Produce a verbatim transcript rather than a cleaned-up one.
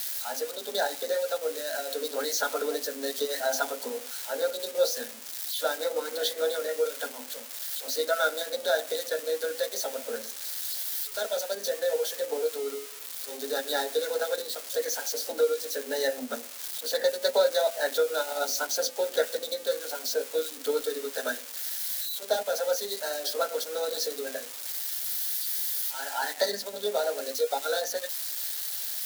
আর যেমন তুমি আইপিএল এর কথা বললে তুমি ধোনি সাপোর্ট বলে চেন্নাইকে সাপোর্ট করো, আমিও কিন্তু পুরো সেম। সো আমিও মহেন্দ্র সিং ধোনি অনেক বড় একটা ভক্ত, তো সেই কারণে আমিও কিন্তু আইপিএল চেন্নাই দলটাকে সাপোর্ট করে দিই। তার পাশাপাশি চেন্নাই অবশ্যই বড় দল, তো যদি আমি আইপিএল এর কথা বলি সব থেকে সাকসেসফুল দল হচ্ছে চেন্নাই আর মুম্বাই। তো সেক্ষেত্রে দেখো যে একজন সাকসেসফুল ক্যাপ্টেনই কিন্তু একজন সাকসেসফুল দল তৈরি করতে পারে। তো তার পাশাপাশি সবার পছন্দ হচ্ছে সেই দলটাই। আর আরেকটা জিনিস বন্ধু তুমি ভালো বলে যে বাংলাদেশের